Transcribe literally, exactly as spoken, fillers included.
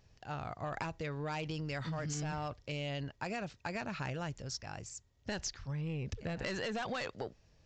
uh, are out there writing their hearts mm-hmm. out, and I gotta I gotta highlight those guys. That's great. Yeah. That is, is that what